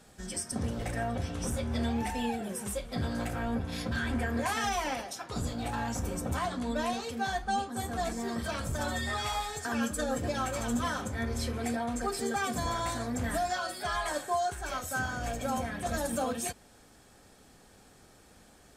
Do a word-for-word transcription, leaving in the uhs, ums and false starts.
Used to be the girl, you're sitting on your feelings and sitting on my throne. I ain't got no time. Troubles in your eyes, this I'm only looking at me myself and I. I'm just doing it all now. Now that you're alone, but you're looking for a clone now. 又要杀了多少个容这个手机？